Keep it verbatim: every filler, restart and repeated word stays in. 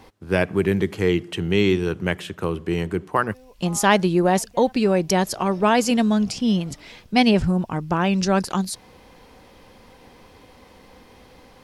that would indicate to me that Mexico is being a good partner. Inside the U S, opioid deaths are rising among teens, many of whom are buying drugs on